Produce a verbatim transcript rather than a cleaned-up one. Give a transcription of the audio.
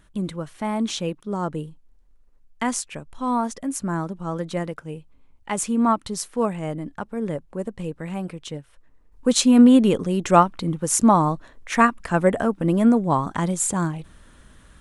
into a fan-shaped lobby. Estra paused and smiled apologetically as he mopped his forehead and upper lip with a paper handkerchief, which he immediately dropped into a small, trap-covered opening in the wall at his side.